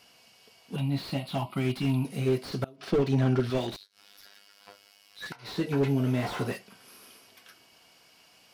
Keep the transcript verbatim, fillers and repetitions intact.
when this set's operating, it's about fourteen hundred volts, so you certainly wouldn't want to mess with it.